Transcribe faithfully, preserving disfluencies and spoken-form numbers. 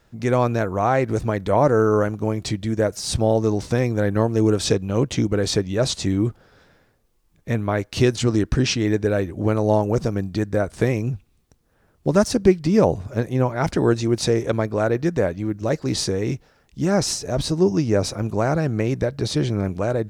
get on that ride with my daughter, or I'm going to do that small little thing that I normally would have said no to, but I said yes to. And my kids really appreciated that I went along with them and did that thing. Well, that's a big deal. And, you know, afterwards you would say, am I glad I did that? You would likely say, yes, absolutely. Yes. I'm glad I made that decision. I'm glad I